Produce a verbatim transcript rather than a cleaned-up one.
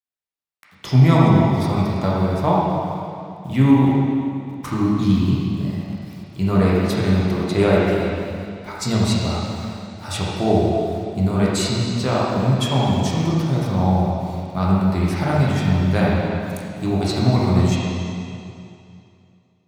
두 명으로 구성이 됐다고 해서 유 브이 네. 이 노래 피처링은 또 제이와이피 박진영 씨가 하셨고 이 노래 진짜 엄청 춤부터 해서 많은 분들이 사랑해 주셨는데 이 곡의 제목을 보내주신